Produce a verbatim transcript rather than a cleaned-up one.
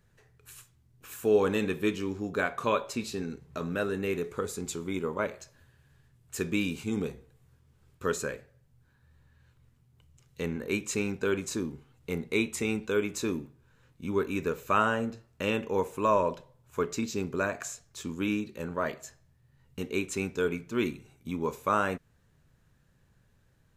f- for an individual who got caught teaching a melanated person to read or write, to be human, per se. In eighteen thirty-two, in eighteen thirty-two, you were either fined and or flogged for teaching blacks to read and write. In eighteen thirty-three, you were fined